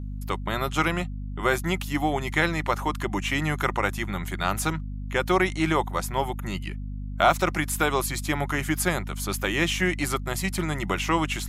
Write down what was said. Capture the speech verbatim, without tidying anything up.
С топ-менеджерами возник его уникальный подход к обучению корпоративным финансам, который и лег в основу книги. Автор представил систему коэффициентов, состоящую из относительно небольшого числа